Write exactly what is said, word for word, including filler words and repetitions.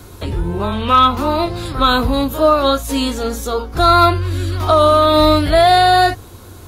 You are my home, my home for all seasons, so come, oh, let